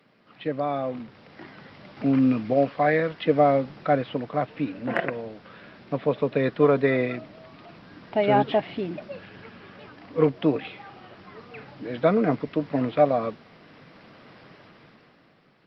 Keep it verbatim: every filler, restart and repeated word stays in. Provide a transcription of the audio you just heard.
ceva, un bonfire, ceva care s-a lucrat fin, nu, s-o, nu a fost o tăietură de... Tăiată fin. Rupturi. Deci, dar nu ne-am putut pronunța la